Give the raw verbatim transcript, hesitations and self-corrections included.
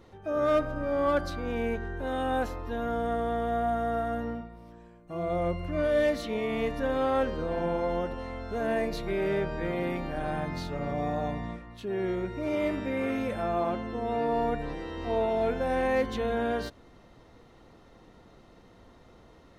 of what he hath done. Oh, praise ye the Lord, thanksgiving and song to him be outpoured all ages.